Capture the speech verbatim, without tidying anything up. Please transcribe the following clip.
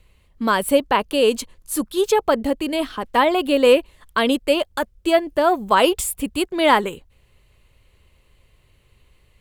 माझे पॅकेज चुकीच्या पद्धतीने हाताळले गेले आणि ते अत्यंत वाईट स्थितीत मिळाले.